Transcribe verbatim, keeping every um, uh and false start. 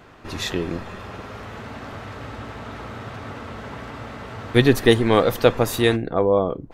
Die Schrägen. Wird jetzt gleich immer öfter passieren, aber